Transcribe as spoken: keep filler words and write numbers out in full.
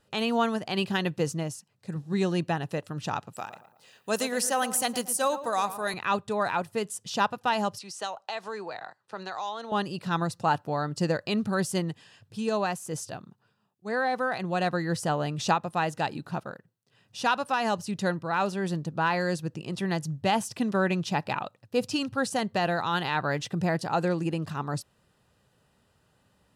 Anyone with any kind of business could really benefit from Shopify. Whether you're selling scented soap or offering outdoor outfits, Shopify helps you sell everywhere, from their all-in-one e-commerce platform to their in-person P O S system. Wherever and whatever you're selling, Shopify's got you covered. Shopify helps you turn browsers into buyers with the internet's best converting checkout, fifteen percent better on average compared to other leading commerce.